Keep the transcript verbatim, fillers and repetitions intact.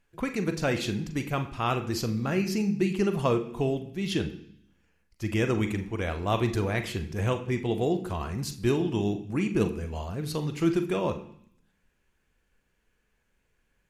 A quick invitation to become part of this amazing beacon of hope called Vision. Together we can put our love into action to help people of all kinds build or rebuild their lives on the truth of God.